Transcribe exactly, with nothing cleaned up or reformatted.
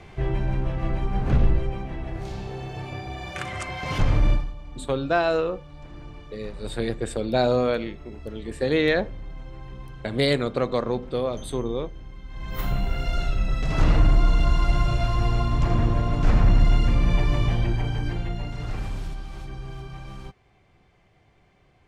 Soldado, eh, yo soy este soldado el, con el que se alía, también otro corrupto, absurdo.